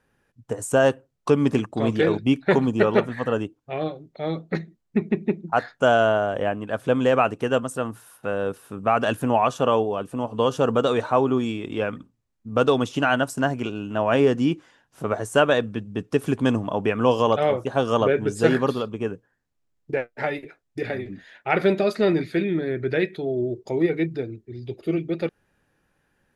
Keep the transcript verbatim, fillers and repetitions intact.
تحسها قمة الكوميديا او قاتل. بيك كوميدي والله في الفترة دي. اه اه. حتى يعني الافلام اللي هي بعد كده مثلا في, في بعد ألفين وعشرة و2011 بدأوا يحاولوا ي... يعني بدأوا ماشيين على نفس نهج النوعية دي. فبحسها بقت بت- بتفلت منهم او بيعملوها غلط او في اه، حاجة غلط بقت مش زي برضو اللي بتسخف. قبل كده. ده حقيقة، دي حقيقة. مم. عارف انت اصلا الفيلم بدايته قوية جدا، الدكتور البيطري